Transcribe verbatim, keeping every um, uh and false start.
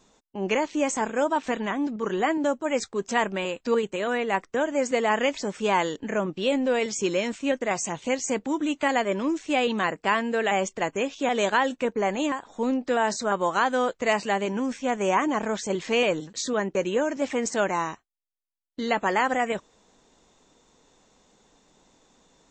Gracias arroba Fernand Burlando por escucharme, tuiteó el actor desde la red social, rompiendo el silencio tras hacerse pública la denuncia y marcando la estrategia legal que planea, junto a su abogado, tras la denuncia de Anna Rosenfeld, su anterior defensora. La palabra de